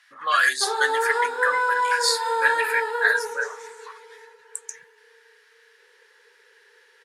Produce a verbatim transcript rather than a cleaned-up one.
Employees benefiting companies benefit as well.